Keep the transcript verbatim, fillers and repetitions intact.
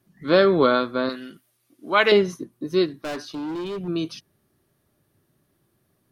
Very well, then. What is it that you need me to do?